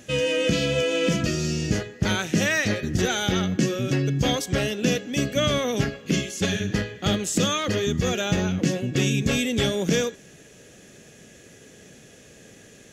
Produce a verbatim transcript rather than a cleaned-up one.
I had a job, but the boss man let me go. He said, I'm sorry, but I won't be needing your help.